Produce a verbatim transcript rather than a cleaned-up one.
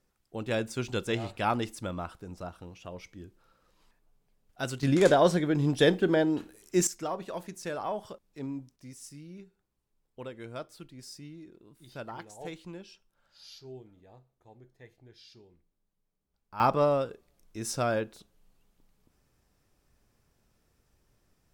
und ja inzwischen tatsächlich ja. gar nichts mehr macht in Sachen Schauspiel. Also die Liga der außergewöhnlichen Gentlemen ist, glaube ich, offiziell auch im D C oder gehört zu D C verlagstechnisch. Schon, ja. Comic-technisch schon. Aber ist halt